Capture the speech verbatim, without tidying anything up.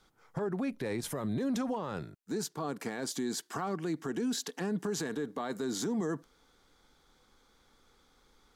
Heard weekdays from noon to one. This podcast is proudly produced and presented by the Zoomer